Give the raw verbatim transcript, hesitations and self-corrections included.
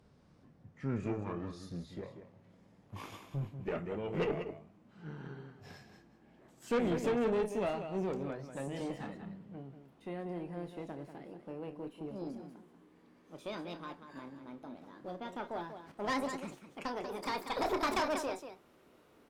最终还是私下，两个都没有。所以你生日那次啊，那次我是蛮蛮精彩的。嗯，学长，你看到学长的反应，回味过去有什么想法？我学长那趴蛮蛮动人的，我都不要跳过啊！我们刚刚是一起看，看过去，他跳他跳过去了。